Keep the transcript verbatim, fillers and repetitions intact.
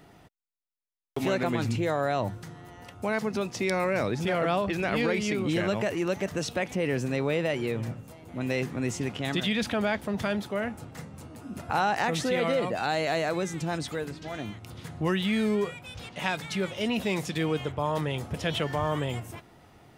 I feel like I'm on T R L. What happens on T R L? Isn't T R L? That a, isn't that you, a racing you, channel? You look at you look at the spectators and they wave at you when they when they see the camera. Did you just come back from Times Square? Uh, actually, I did. I, I I was in Times Square this morning. Were you have? Do you have anything to do with the bombing, potential bombing?